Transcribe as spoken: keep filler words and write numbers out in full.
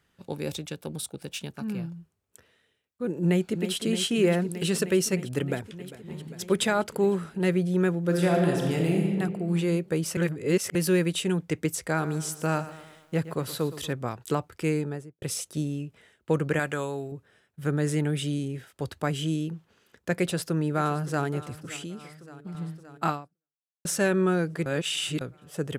ověřit, že tomu skutečně tak je. Hmm. Nejtypičtější je, že se pejsek drbe. Zpočátku nevidíme vůbec žádné změny na kůži, pejsek vylizuje většinou typická místa, jako jsou třeba tlapky mezi prstí, pod bradou, v mezinoží, v podpaží. Také často mívá záněty v uších. A časem, když se drbe